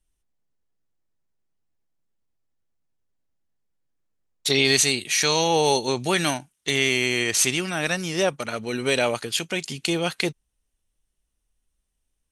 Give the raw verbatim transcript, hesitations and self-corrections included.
Sí, sí, yo, eh, bueno, eh, sería una gran idea para volver a básquet. Yo practiqué básquet